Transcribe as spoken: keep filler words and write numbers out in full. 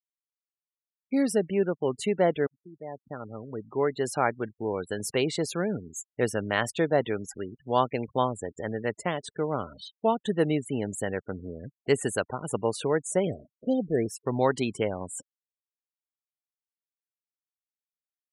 Here's a beautiful two-bedroom, two-bath townhome with gorgeous hardwood floors and spacious rooms. There's a master bedroom suite, walk-in closet, and an attached garage. Walk to the Museum Center from here. This is a possible short sale. Call Bruce for more details.